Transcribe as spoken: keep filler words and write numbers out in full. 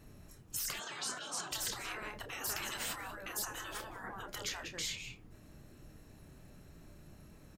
Scholars also describe the basket of fruit as a metaphor of the church.